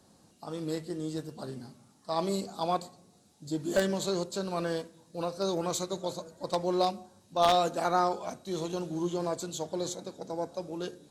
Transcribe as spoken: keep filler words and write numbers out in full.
আমি মেয়েকে নিয়ে যেতে পারি না। তা আমি আমার যে বিআই মশাই হচ্ছেন মানে ওনার সাথে ওনার সাথে কথা কথা বললাম, বা যারা আত্মীয় স্বজন গুরুজন আছেন সকলের সাথে কথাবার্তা বলে